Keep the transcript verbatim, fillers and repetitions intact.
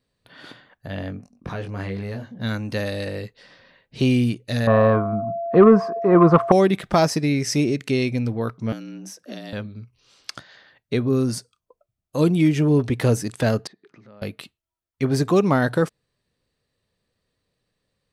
um, Taj Mahalia, and uh, he um, it was it was a forty capacity seated gig in the Workman's. Um, it was unusual because it felt like it was a good marker